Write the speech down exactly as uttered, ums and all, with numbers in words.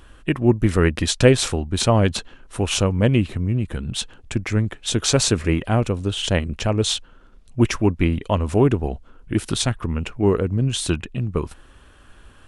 It would be very distasteful, besides, for so many communicants to drink successively out of the same chalice, which would be unavoidable if the sacrament were administered in both.